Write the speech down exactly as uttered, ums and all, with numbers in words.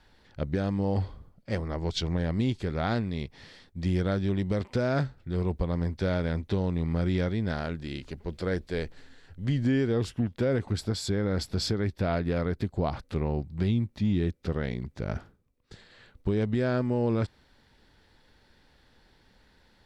Abbiamo, è una voce ormai amica da anni di Radio Libertà, l'europarlamentare Antonio Maria Rinaldi, che potrete vedere e ascoltare questa sera, Stasera Italia, Rete quattro, venti e trenta. Poi abbiamo la